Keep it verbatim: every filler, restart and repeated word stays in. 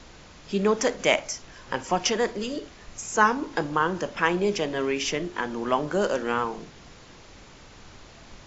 He noted that, unfortunately, some among the Pioneer generation are no longer around.